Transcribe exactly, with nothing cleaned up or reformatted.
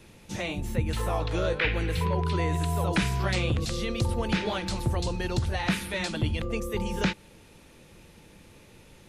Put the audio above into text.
Pain say it's all good, but when the smoke clears, it's so strange. Jimmy's twenty-one, comes from a middle-class family, and thinks that he's a